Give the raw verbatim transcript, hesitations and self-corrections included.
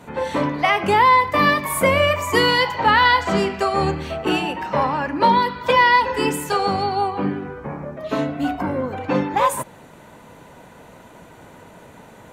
Legeltet szép zöld pázsitón, ég harmatját iszom. Mikor lesz